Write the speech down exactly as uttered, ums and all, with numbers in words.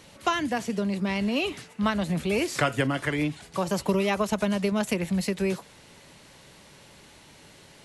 Πάντα συντονισμένοι. Μάνος Νιφλής. Κάτια Μακρύ. Κώστας Κουρουλιάκος απέναντί μας στη ρύθμιση του ήχου.